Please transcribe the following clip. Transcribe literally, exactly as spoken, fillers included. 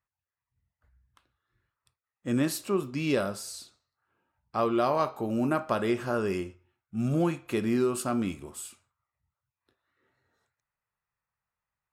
En estos días hablaba con una pareja de muy queridos amigos.